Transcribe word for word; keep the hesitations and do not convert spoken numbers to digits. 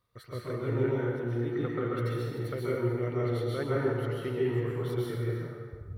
Постановление о разрешении провести специальное регулярное заседание для обсуждения реформы Совета.